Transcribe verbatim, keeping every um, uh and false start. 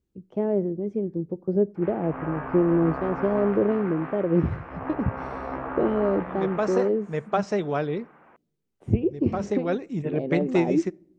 que a veces me siento un poco saturada, como que no sé hacia dónde reinventarme. Como de Me tanto pasa, es, me pasa igual, ¿eh? ¿Sí? Me pasa igual y de Menos repente mal. dice